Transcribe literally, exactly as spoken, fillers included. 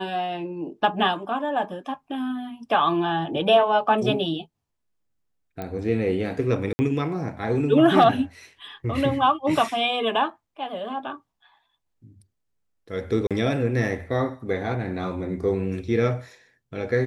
À, tập nào cũng có, đó là thử thách à, chọn à, để đeo à, con Ủa, Jenny á. à còn riêng này nha, tức là mình uống nước mắm á, ai uống nước Đúng mắm rồi, á. uống nước mắm, uống cà phê rồi đó, cái thử thách đó. Rồi tôi còn nhớ nữa nè, có bài hát này nào mình cùng chi đó, gọi là cái